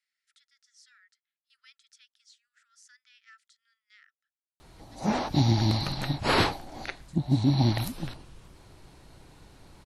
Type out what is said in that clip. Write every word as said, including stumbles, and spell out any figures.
After the dessert, he went to take his usual Sunday afternoon nap.